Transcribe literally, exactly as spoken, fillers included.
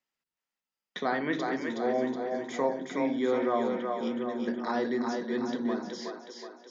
Climate is warm tropical year-round, even in the island's winter months.